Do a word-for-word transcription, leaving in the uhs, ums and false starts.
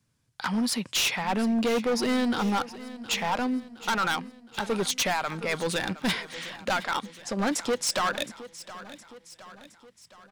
I want to say Chatham Gables Inn. I'm not Chatham. I don't know. I think it's Chatham Gables Inn dot com. So let's get started.